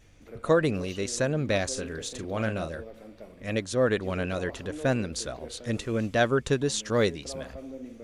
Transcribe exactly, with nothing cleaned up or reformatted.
Accordingly, they sent ambassadors to one another, and exhorted one another to defend themselves, and to endeavor to destroy these men.